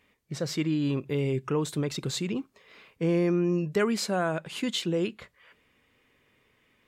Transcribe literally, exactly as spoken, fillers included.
It's a city uh, close to Mexico City. Um, there is a huge lake.